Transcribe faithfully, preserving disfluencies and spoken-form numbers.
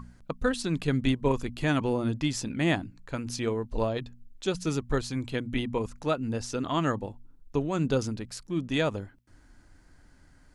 "A person can be both a cannibal and a decent man," Kanzio replied, "just as a person can be both gluttonous and honorable. The one doesn't exclude the other."